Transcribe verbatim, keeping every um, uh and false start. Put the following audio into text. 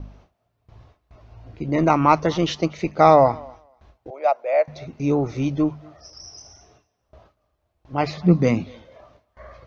Aqui dentro da mata a gente tem que ficar, ó, olho aberto e ouvido. Mas tudo bem.